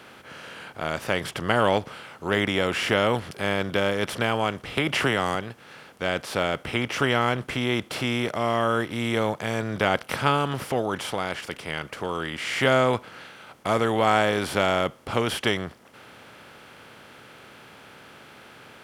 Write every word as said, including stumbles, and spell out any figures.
uh, thanks to Merrill, radio show. And uh, it's now on Patreon. That's uh, Patreon, P-A-T-R-E-O-N dot com forward slash The Cantore Show. Otherwise, uh, posting